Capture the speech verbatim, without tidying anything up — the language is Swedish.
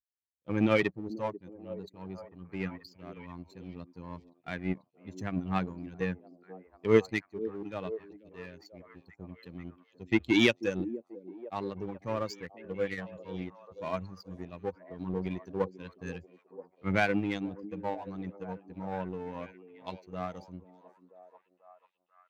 Jag var nöjd på starten att hon hade slagit sig på något ben och sådär. Och han kände att det var, nej, vi, vi kör hem den här gången. Och det, det var ju snyggt gjort och i alla fall. Det är snyggt ut att funka. Men då fick ju Etel alla de klara sträckor. Det var ju redan favorit på Arsen som ville ha bort. Och man låg lite lågt efter med värmningen. Och banan inte var optimal och allt sådär. Och sen